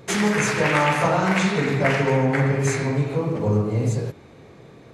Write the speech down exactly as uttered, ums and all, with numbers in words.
Che si chiama Falangi, dedicato a un bellissimo amico bolognese.